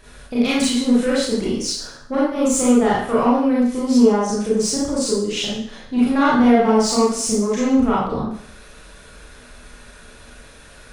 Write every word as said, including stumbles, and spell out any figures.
In answer to the first of these, one may say that for all your enthusiasm for the simple solution, you cannot thereby solve a single dream problem.